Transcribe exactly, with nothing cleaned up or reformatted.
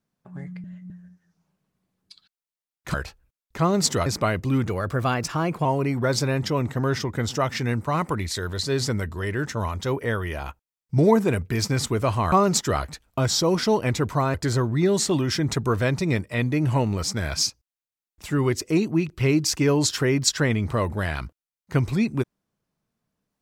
Work. Cart. Construct by Blue Door provides high-quality residential and commercial construction and property services in the Greater Toronto Area. More than a business with a heart. Construct, a social enterprise, is a real solution to preventing and ending homelessness. Through its eight-week paid skills trades training program, complete with